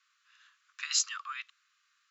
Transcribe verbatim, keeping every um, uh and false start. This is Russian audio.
песня ой